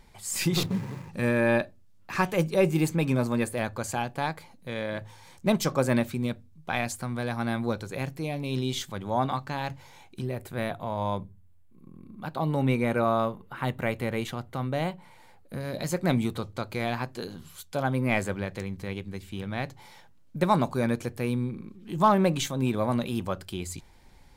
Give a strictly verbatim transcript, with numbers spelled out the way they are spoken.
Ez is. Hát egy, egyrészt megint az van, hogy ezt elkaszálták. Nem csak az en ef i-nél pályáztam vele, hanem volt az er té el-nél is, vagy van akár, illetve a, hát annó még erre a Hypewriter-re is adtam be. Ezek nem jutottak el, hát talán még nehezebb lehet elindítani egyébként egy filmet, de vannak olyan ötleteim, valami meg is van írva, van a évad kész.